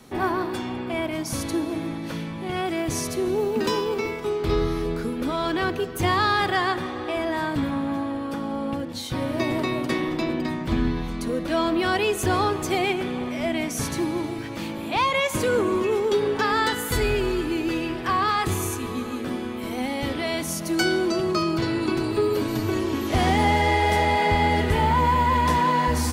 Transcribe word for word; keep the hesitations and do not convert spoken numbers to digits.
Eres tú, eres tú, como una guitarra en la noche. Todo mi horizonte eres tú, eres tú. Así, así, eres tú.